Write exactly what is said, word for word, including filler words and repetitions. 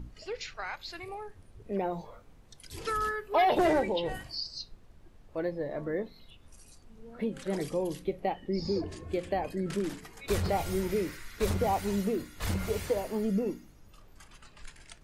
Is there traps anymore? No. Third legendary oh. chest. What is it, a Bruce? Hey, Jenna, go get that reboot. Get that reboot. Get that reboot. Get that reboot. Get that reboot.